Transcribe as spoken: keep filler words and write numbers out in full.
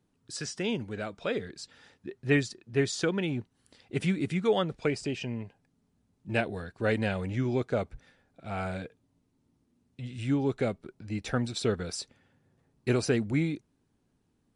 sustain without players. There's there's so many. If you if you go on the PlayStation Network right now and you look up, uh, you look up the terms of service, it'll say we